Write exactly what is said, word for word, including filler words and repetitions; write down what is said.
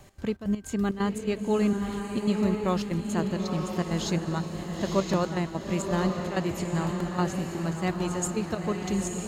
pripadnicima nacije Kulin i njihovim prošlim i sadašnjim starešinama. Također odajemo priznanje tradicionalnim vlasnicima zemlje iza svih aporičinskih